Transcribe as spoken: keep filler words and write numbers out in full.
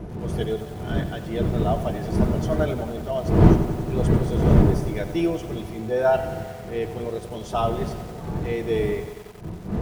Posterior allí al traslado fallece esta persona. En el momento avanzamos los procesos investigativos con el fin de dar eh, con los responsables eh, de